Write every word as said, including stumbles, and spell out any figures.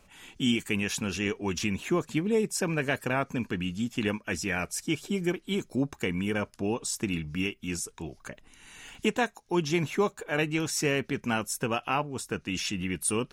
И, конечно же, О Джин Хёк является многократным победителем азиатских игр и Кубка мира по стрельбе из лука. Итак, О Джин Хёк родился пятнадцатого августа тысяча девятьсот